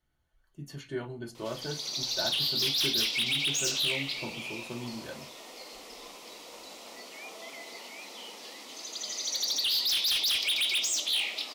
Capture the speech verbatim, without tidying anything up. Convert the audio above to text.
Die Zerstörung des Dorfes und starke Verluste der Zivilbevölkerung konnten so vermieden werden.